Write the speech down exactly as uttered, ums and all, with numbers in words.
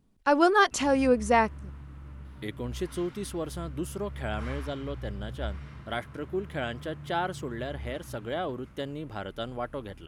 I will not tell you exactly. एकोणशे चवतीस वर्सा दुसरो खेळामेळ जाल्लो तेन्नाच्यान राष्ट्रकुल खेळांच्या चार सोडल्यार हेर सगळ्या आवृत्त्यांनी भारतान वांटो घेतला.